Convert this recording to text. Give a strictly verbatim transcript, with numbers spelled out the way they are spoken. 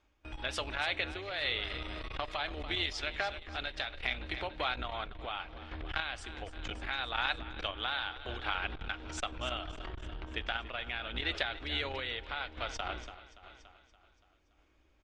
และส่งท้ายกันด้วยท็อปไฟว์ Movies นะครับอาณาจักรแห่งพิภพวานอนกว่า ห้าสิบหกจุดห้า ล้านดอลลาร์ปูฐานหนังซัมเมอร์ติดตามรายงานเหล่านี้ได้จาก วี โอ เอ ภาคภาษา